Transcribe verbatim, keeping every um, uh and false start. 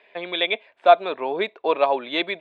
नहीं मिलेंगे। साथ में रोहित और राहुल ये भी